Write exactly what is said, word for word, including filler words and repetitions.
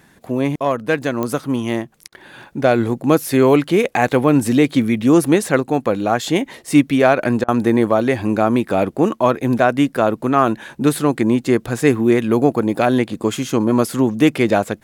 हुए हैं और दर्जनों जख्मी हैं। दारुल हुकूमत सियोल के एटवन ज़िले की वीडियोज़ में सड़कों पर लाशें, सी पी आर अंजाम देने वाले हंगामी कारकुन और इमदादी कारकुनान दूसरों के नीचे फंसे हुए लोगों को निकालने की कोशिशों में मसरूफ़ देखे जा सकते